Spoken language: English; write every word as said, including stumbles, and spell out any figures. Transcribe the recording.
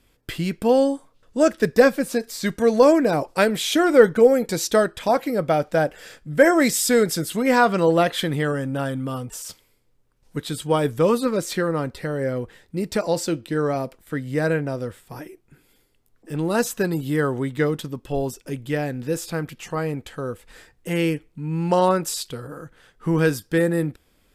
People? Look, the deficit's super low now. I'm sure they're going to start talking about that very soon since we have an election here in nine months. Which is why those of us here in Ontario need to also gear up for yet another fight. In less than a year, we go to the polls again, this time to try and turf a monster who has been in